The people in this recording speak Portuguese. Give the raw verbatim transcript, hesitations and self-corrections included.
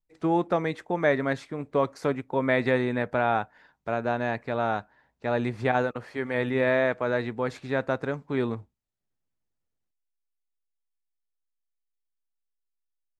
totalmente comédia, mas acho que um toque só de comédia ali, né, pra, pra dar, né, aquela, aquela aliviada no filme ali, é, pra dar de boa, acho que já tá tranquilo.